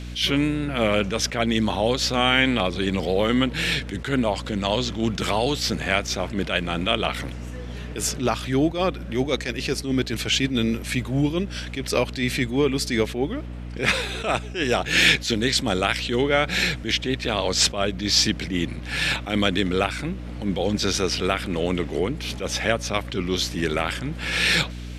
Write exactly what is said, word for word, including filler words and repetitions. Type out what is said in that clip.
Das kann im Haus sein, also in Räumen. Wir können auch genauso gut draußen herzhaft miteinander lachen. Ist Lach-Yoga, Yoga kenne ich jetzt nur mit den verschiedenen Figuren. Gibt es auch die Figur lustiger Vogel? Ja, zunächst mal Lach-Yoga besteht ja aus zwei Disziplinen. Einmal dem Lachen, und bei uns ist das Lachen ohne Grund, das herzhafte, lustige Lachen.